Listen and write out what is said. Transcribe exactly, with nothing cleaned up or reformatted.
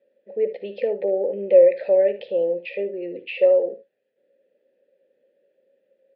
with Vicky Ball on their Carole King tribute show.